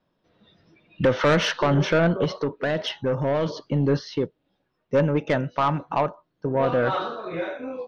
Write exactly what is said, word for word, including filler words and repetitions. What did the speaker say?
The first concern is to patch the holes in the ship, then we can pump out the water.